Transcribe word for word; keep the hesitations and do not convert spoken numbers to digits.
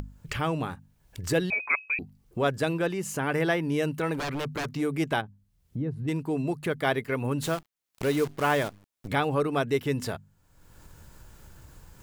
ठाउँमा जल्ली वा जङ्गली साँढेलाई नियन्त्रण गर्ने प्रतियोगिता यस दिनको मुख्य कार्यक्रम हुन्छ र यो प्रायः गाउँहरूमा देखिन्छ।